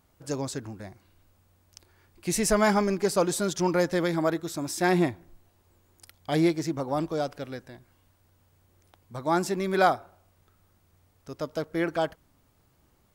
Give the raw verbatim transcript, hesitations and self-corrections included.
जगहों से ढूंढे हैं। किसी समय हम इनके सॉल्यूशंस ढूंढ रहे थे, भाई हमारी कुछ समस्याएं हैं, आइए किसी भगवान को याद कर लेते हैं। भगवान से नहीं मिला तो तब तक पेड़ काट